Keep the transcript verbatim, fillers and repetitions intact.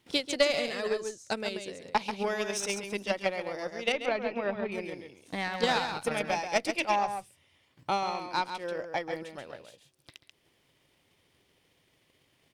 Kit today, and I was amazing. I wore the same thin jacket I wear every day, but I didn't wear a hoodie underneath. Yeah, yeah, it's in my bag. I took it off um, after I ran for my life.